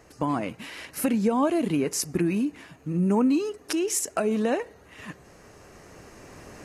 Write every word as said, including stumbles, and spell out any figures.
Baie. Vir jare reeds broei nonnie kiesuile